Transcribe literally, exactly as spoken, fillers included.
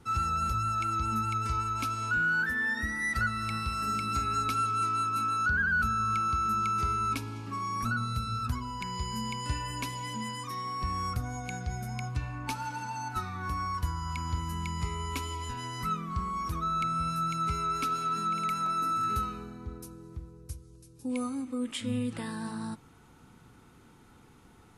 我不知道